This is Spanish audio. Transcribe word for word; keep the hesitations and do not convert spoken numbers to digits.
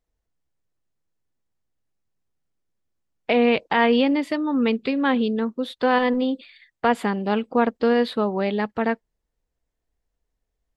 Eh, ahí en ese momento imagino justo a Dani pasando al cuarto de su abuela para